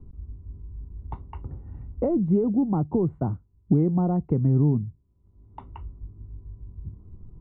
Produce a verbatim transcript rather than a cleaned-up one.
E ji egwu Makossa wee mara Cameroon.